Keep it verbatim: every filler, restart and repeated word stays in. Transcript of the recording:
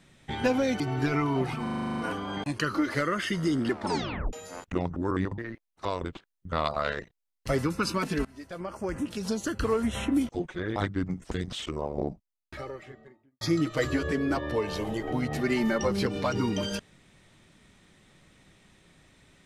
Давайте дружно. Какой хороший день для пробы. Don't worry about it, guy. Пойду посмотрю, где там охотники за сокровищами. Okay, I didn't think so. Хорошее приключение пойдет им на пользу. У них будет время обо всем подумать.